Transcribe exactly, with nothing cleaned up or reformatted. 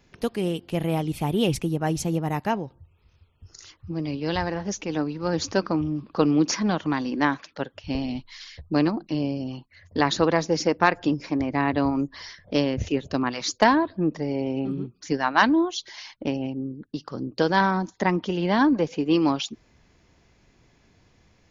que, que realizaríais, que lleváis a llevar a cabo. Bueno, yo la verdad es que lo vivo esto con, con mucha normalidad, porque, bueno, eh, las obras de ese parking generaron eh, cierto malestar entre uh-huh. ciudadanos eh, y con toda tranquilidad decidimos